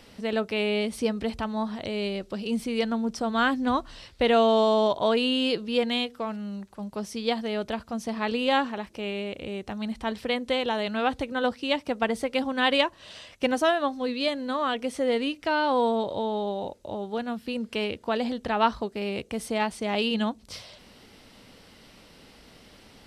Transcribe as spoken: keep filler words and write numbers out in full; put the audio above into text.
de lo que siempre estamos eh, pues incidiendo mucho más, ¿no? Pero hoy viene con, con cosillas de otras concejalías a las que eh, también está al frente, la de nuevas tecnologías, que parece que es un área que no sabemos muy bien, ¿no? A qué se dedica o, o, o bueno, en fin, que, cuál es el trabajo que, que se hace ahí, ¿no?